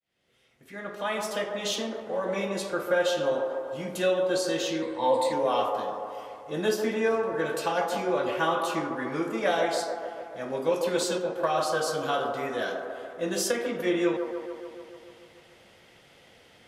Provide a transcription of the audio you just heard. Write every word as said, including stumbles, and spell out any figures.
If you're an appliance technician or a maintenance professional, you deal with this issue all too often. In this video, we're going to talk to you on how to remove the ice, and we'll go through a simple process on how to do that. In the second video,